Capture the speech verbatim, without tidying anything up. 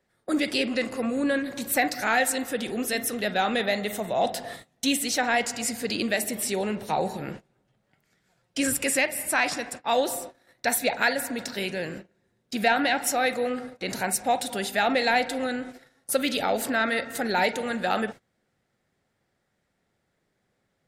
Und wir geben den Kommunen, die zentral sind für die Umsetzung der Wärmewende vor Ort, die Sicherheit, die sie für die Investitionen brauchen. Dieses Gesetz zeichnet aus, dass wir alles mitregeln: die Wärmeerzeugung, den Transport durch Wärmeleitungen sowie die Aufnahme von Leitungen Wärme